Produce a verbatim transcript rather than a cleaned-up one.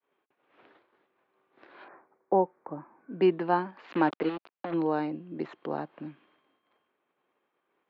окко би два смотреть онлайн бесплатно